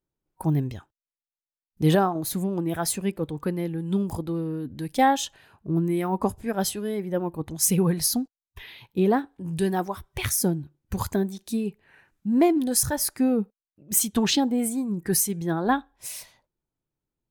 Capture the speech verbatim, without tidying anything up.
qu'on aime bien. Déjà, on, souvent, on est rassuré quand on connaît le nombre de, de caches. On est encore plus rassuré, évidemment, quand on sait où elles sont. Et là, de n'avoir personne pour t'indiquer, même ne serait-ce que si ton chien désigne que c'est bien là,